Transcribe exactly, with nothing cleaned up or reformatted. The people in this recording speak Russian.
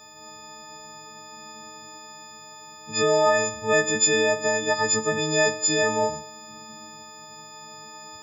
Джой, хватит ли это? Я хочу поменять тему.